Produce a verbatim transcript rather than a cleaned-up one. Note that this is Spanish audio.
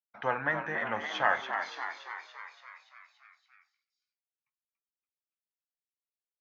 Actualmente en los charts.